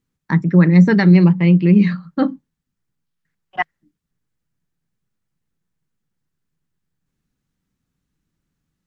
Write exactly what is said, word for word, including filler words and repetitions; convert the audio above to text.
Así que bueno, eso también va a estar incluido.